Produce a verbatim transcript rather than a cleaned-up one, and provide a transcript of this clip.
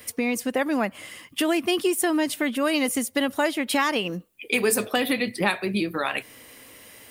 experience with everyone. Julie, thank you so much for joining us. It's been a pleasure chatting. It was a pleasure to chat with you, Veronica.